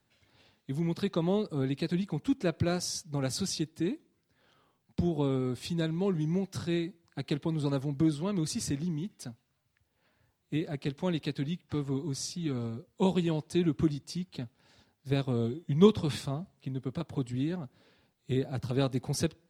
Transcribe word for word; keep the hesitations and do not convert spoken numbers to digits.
et vous montrer comment euh, les catholiques ont toute la place dans la société pour euh, finalement lui montrer à quel point nous en avons besoin, mais aussi ses limites, et à quel point les catholiques peuvent aussi euh, orienter le politique vers euh, une autre fin qu'il ne peut pas produire, et à travers des concepts